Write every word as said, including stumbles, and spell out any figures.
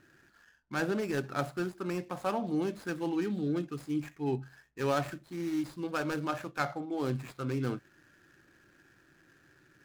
Mas, amiga, as coisas também passaram muito, você evoluiu muito, assim, tipo, eu acho que isso não vai mais machucar como antes também, não.